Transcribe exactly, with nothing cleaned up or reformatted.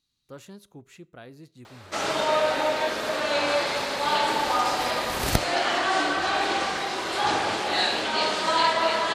तशेंच खुबशीं प्रायझीस जिखून